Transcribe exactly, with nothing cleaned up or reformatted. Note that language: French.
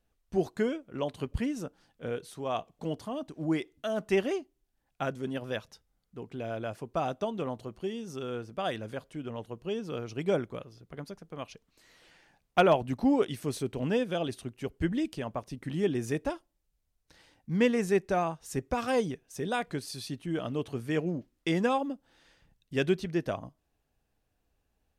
pour que l'entreprise euh, soit contrainte ou ait intérêt à devenir verte. Donc, il ne faut pas attendre de l'entreprise. Euh, c'est pareil, la vertu de l'entreprise, euh, je rigole, quoi. C'est pas comme ça que ça peut marcher. Alors, du coup, il faut se tourner vers les structures publiques et en particulier les États. Mais les États, c'est pareil. C'est là que se situe un autre verrou énorme. Il y a deux types d'États. Hein.